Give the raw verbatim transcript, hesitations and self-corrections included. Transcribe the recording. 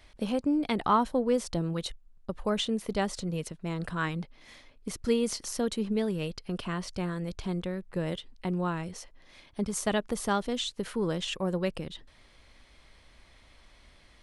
The hidden and awful wisdom which apportions the destinies of mankind is pleased so to humiliate and cast down the tender, good, and wise, and to set up the selfish, the foolish, or the wicked.